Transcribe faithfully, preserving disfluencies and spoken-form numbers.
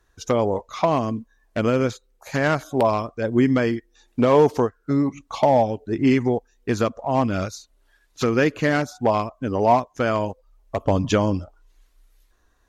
fellow come, and let us cast lot, that we may know for whose cause the evil is upon us. So they cast lot, and the lot fell upon Jonah.